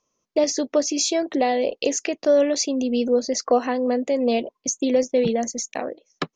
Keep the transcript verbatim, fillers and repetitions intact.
La suposición clave es que todos los individuos escojan mantener estilos de vida estables.